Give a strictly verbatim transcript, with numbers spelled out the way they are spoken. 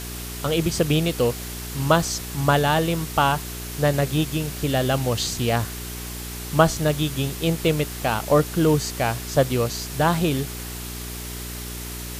Ang ibig sabihin nito, mas malalim pa na nagiging kilala mo siya. Mas nagiging intimate ka or close ka sa Diyos dahil